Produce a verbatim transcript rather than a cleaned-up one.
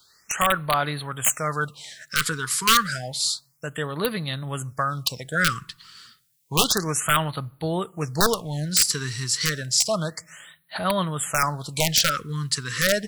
charred bodies were discovered after their farmhouse that they were living in was burned to the ground. Richard was found with a bullet with bullet wounds to the, his head and stomach. Helen was found with a gunshot wound to the head